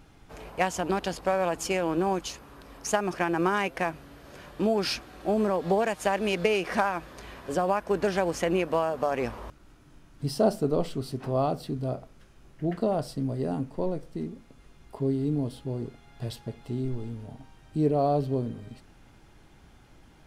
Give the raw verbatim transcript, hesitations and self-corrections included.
Ja sam noćas provela cijelu noć, samohrana majka, muž umro, borac armije B i H, za ovakvu državu se nije borio. I sad ste došli u situaciju da ugasimo jedan kolektiv koji je imao svoju perspektivu, imao i razvojnu.